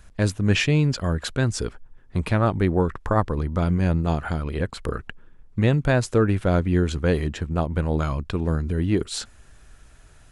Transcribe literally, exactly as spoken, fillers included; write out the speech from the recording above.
As the machines are expensive and cannot be worked properly by men not highly expert, men past thirty-five years of age have not been allowed to learn their use.